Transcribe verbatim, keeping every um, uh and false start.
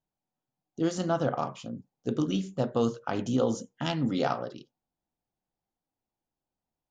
There is another option, the belief that both ideals and reality